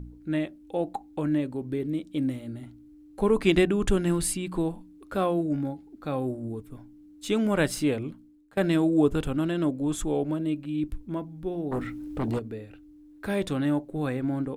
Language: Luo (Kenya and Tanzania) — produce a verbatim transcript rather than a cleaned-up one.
ne ok onego bed ni inene. Koro kinde duto ne osiko ka oumo ka owuotho. Chieng' moro achiel kane owuotho to noneno guswa manigi yip mabor to jaber. Kae to ne okwoye mondo